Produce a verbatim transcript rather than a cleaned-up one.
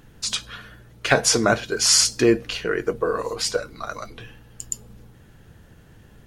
Catsimatidis did carry the borough of Staten Island.